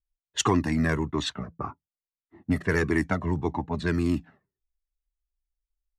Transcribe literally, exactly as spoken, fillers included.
z kontejneru do sklepa. Některé byly tak hluboko pod zemí,